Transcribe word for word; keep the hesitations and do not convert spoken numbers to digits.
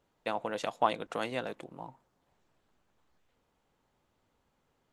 或者想换一个专业来读吗？